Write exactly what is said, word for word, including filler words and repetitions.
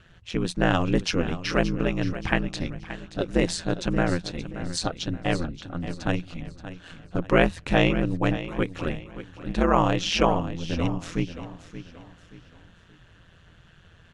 She was now literally trembling and panting at this her temerity in such an errant undertaking. Her breath came and went quickly, and her eyes shone with an infrequent